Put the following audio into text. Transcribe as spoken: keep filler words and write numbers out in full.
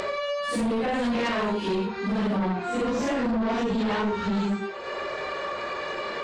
Ce n'est pas un karaoké, vraiment. C'est pour ça que moi je dis Haruki.